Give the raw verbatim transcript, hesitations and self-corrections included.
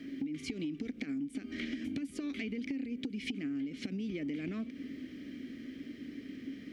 Dimensione e importanza, passò ai Del Carretto di Finale, famiglia della nota